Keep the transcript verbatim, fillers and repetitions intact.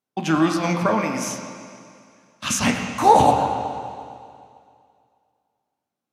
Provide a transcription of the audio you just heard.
Jerusalem cronies. I was like, cool.